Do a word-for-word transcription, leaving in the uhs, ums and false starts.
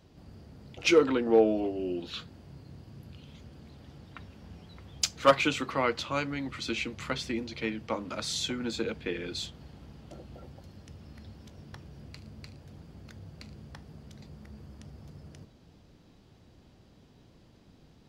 Juggling rolls. Fractures require timing, precision. Press the indicated button as soon as it appears.